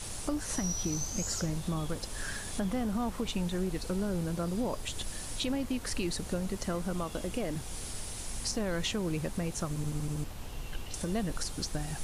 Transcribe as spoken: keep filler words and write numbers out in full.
"Oh, thank you," exclaimed Margaret, and then, half wishing to read it alone and unwatched, she made the excuse of going to tell her mother again. Sarah surely had made some... Mister Lennox was there.